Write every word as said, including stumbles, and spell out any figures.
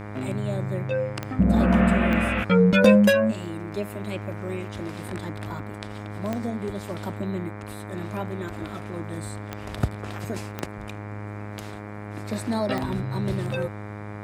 any other type of toys, like a different type of branch and a different type of poppy. I'm only going to do this for a couple minutes, and I'm probably not going to upload this for... Just know that I'm, I'm in a...